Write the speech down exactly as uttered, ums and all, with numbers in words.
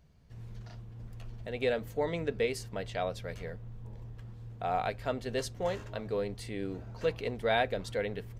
And again, I'm forming the base of my chalice right here. Uh, I come to this point, I'm going to click and drag. I'm starting to